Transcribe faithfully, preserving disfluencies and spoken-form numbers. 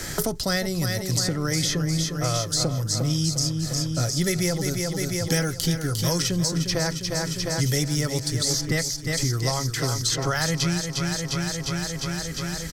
Careful planning and consideration of someone's needs. Uh, you may be able to better keep your emotions in check. You may be able to stick to your long-term strategy.